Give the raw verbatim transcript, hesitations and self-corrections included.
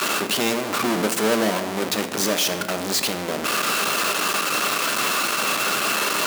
the king who before long would take possession of his kingdom.